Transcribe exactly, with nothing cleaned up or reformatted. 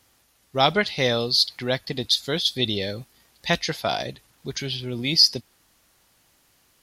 Robert Hales directed its first video, "Petrified", which was released the